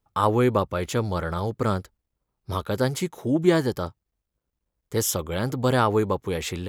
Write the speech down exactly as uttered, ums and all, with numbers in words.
आवय बापायच्या मरणा उपरांत म्हाका तांची खूब याद येता. ते सगळ्यांत बरे आवय बापूय आशिल्ले.